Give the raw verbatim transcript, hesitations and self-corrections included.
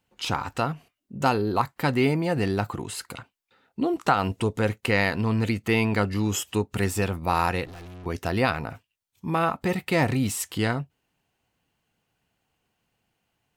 bocciata dall'Accademia della Crusca. Non tanto perché non ritenga giusto preservare la lingua italiana, ma perché rischia